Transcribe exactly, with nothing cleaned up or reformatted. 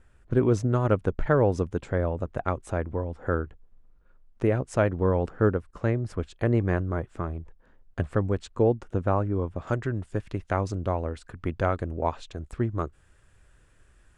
But it was not of the perils of the trail that the outside world heard. The outside world heard of claims which any man might find, and from which gold to the value of a hundred and fifty thousand dollars could be dug and washed in three months.